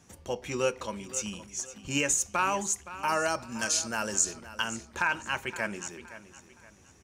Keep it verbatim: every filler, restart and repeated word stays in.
popular committees. He espoused Arab nationalism and Pan-Africanism.